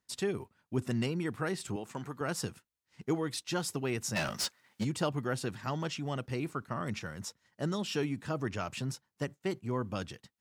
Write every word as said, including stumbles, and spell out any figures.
too, with the Name Your Price tool from Progressive. It works just the way it sounds. You tell Progressive how much you want to pay for car insurance, and they'll show you coverage options that fit your budget.